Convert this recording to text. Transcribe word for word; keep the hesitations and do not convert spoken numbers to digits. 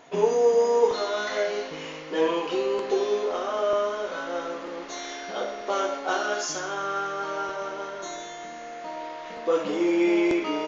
Buhay ng gintong araw at pag-asa, pag-ibig.